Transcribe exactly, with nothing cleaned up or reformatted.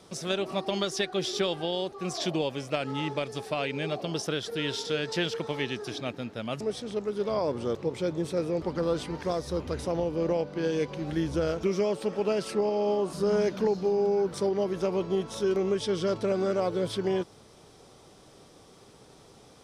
Transferów natomiast jakościowo ten skrzydłowy z Danii bardzo fajny, natomiast reszty jeszcze ciężko powiedzieć coś na ten temat. Myślę, że będzie dobrze. Poprzedni sezon pokazaliśmy klasę tak samo w Europie, jak i w lidze. Dużo osób odeszło z klubu, są nowi zawodnicy. Myślę, że trener Adrian Siemieniec